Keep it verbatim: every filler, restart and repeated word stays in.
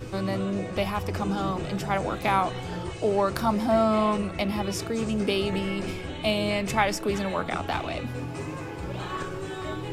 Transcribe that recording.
And then they have to come home and try to work out, or come home and have a screaming baby and try to squeeze in a workout that way.